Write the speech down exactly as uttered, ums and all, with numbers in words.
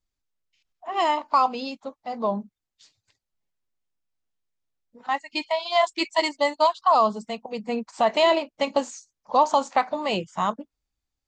É, palmito, é bom. Mas aqui tem as pizzarias bem gostosas. Tem comida, tem, só tem ali, tem coisas gostosas para comer, sabe?